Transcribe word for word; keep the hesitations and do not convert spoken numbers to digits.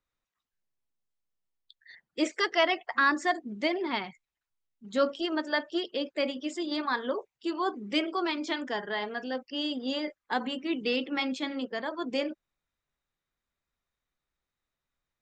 इसका correct answer दिन है, जो कि मतलब कि एक तरीके से ये मान लो कि वो दिन को मेंशन कर रहा है, मतलब कि ये अभी की डेट मेंशन नहीं कर रहा, वो दिन।